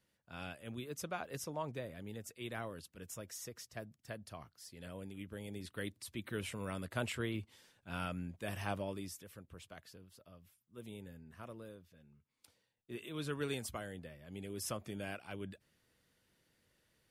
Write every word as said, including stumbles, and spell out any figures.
Uh, and we, it's about, it's a long day. I mean, it's eight hours, but it's like six TED, TED Talks, you know, and we bring in these great speakers from around the country um, that have all these different perspectives of living and how to live. And it, it was a really inspiring day. I mean, it was something that I would,